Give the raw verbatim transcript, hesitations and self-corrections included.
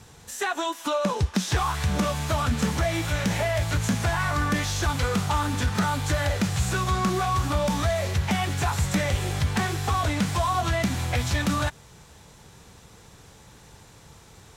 Several flow, shock, will thunder, raven head, that's a various under, underground dead, silver road, rolling, and dusty, and falling, falling, ancient land.